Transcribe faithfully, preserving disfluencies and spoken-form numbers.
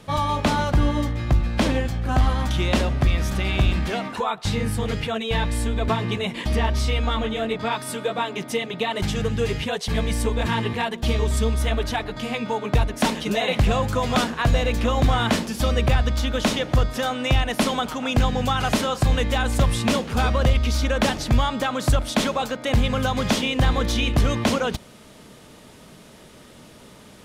어 봐도 될까. Get up and stand up. 꽉 쥔 손을 편히 악수가 반기네. 다친 맘을 연히 박수가 반길 때 미간에 주름들이 펴지며 미소가 하늘 가득해. 웃음샘을 자극해 행복을 가득 삼키네. Let it go go ma, I let it go ma. 두 손에 가득 쥐고 싶었던 내 안에 소만큼이 너무 많아서 손에 닿을 수 없이 높아버릴 게 싫어. 다친 마음 담을 수 없이 좁아. 그땐 힘을 너무 쥔 나머지 툭 부러져.